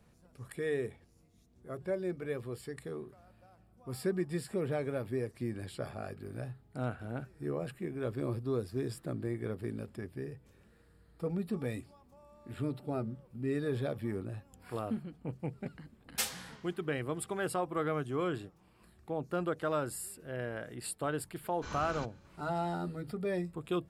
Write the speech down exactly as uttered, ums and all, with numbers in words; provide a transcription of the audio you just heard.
Porque eu até lembrei a você que eu... Você me disse que eu já gravei aqui nessa rádio, né? Aham. Eu acho que gravei umas duas vezes, também gravei na T V. Estou muito bem. Junto com a Meira, já viu, né? Claro. Muito bem, vamos começar o programa de hoje contando aquelas é, histórias que faltaram. Ah, muito bem. Porque o